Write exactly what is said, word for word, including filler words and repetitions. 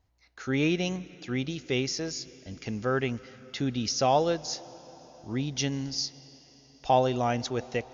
creating three D faces and converting two D solids, regions, polylines with thick